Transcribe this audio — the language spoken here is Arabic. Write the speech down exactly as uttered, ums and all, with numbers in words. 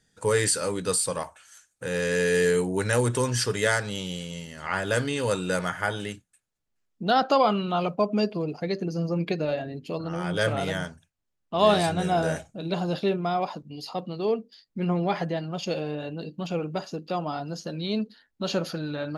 كويس قوي ده الصراحة. آه، وناوي تنشر يعني عالمي ولا محلي؟ لا طبعا على باب ميت والحاجات اللي زي نظام كده، يعني ان شاء الله ناوي ننشر عالمي عالمي. يعني. اه بإذن يعني انا الله. اللي احنا داخلين معاه واحد من اصحابنا دول، منهم واحد يعني نشر، آه، اتنشر البحث بتاعه مع ناس تانيين، نشر في